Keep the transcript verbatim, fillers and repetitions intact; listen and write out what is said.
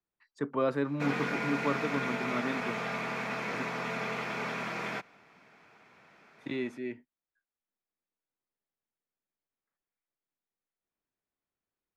se puede hacer mucho, muy fuerte con su entrenamiento. Sí, sí.